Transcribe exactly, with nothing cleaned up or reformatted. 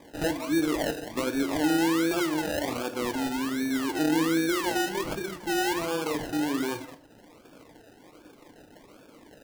فَالْأَكْبَرِ أَنَّ اللَّهَ بَرِيءٌ مِنَ الْمُشْرِكِينَ وَرَسُولُهُ